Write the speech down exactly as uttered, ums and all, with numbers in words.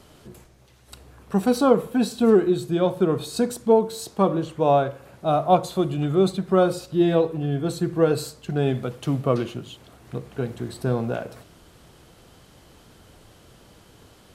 Professor Pfister is the author of six books published by uh, Oxford University Press, Yale University Press, to name but two publishers. Not going to extend on that.